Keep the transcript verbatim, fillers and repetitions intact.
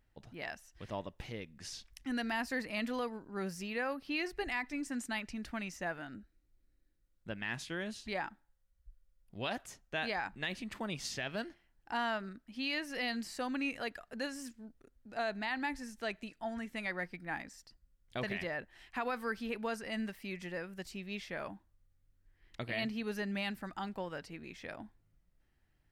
Yes. With all the pigs. And the Master's Angelo Rosito. He has been acting since nineteen twenty-seven. The Master is? Yeah. What? That yeah. nineteen twenty-seven? Um, he is in so many, like, this is, uh, Mad Max is, like, the only thing I recognized okay. that he did. However, he was in The Fugitive, the T V show. Okay. And he was in Man from U N C L E, the T V show.